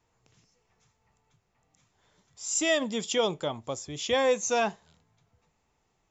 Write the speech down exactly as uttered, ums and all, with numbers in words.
всем девчонкам посвящается